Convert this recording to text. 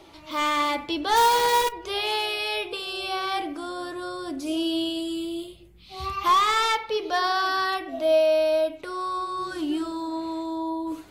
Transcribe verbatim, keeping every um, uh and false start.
Happy birthday, dear Guruji. Happy birthday to you.